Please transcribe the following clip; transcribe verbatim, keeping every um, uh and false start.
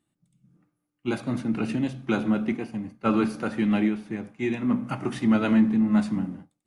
Las concentraciones plasmáticas en estado estacionario se adquieren aproximadamente en una semana.